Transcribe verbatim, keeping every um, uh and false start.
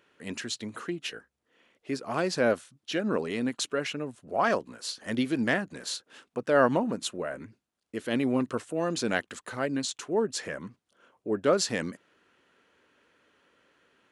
interesting creature. His eyes have generally an expression of wildness and even madness, but there are moments when, if anyone performs an act of kindness towards him, or does him